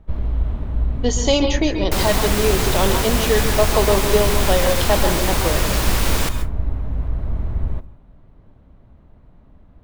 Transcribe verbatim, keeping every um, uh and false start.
The same treatment had been used on injured Buffalo Bill player Kevin Everett.